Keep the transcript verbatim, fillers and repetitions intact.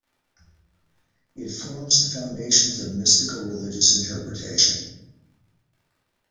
It forms the foundations of mystical religious interpretation.